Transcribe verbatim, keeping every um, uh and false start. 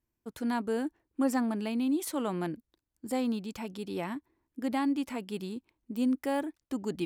सावथुनाबो मोजां मोनलायनायनि सल'मोन, जायनि दिथागिरिया गोदान दिथागिरि दिनकर तूगुदीप।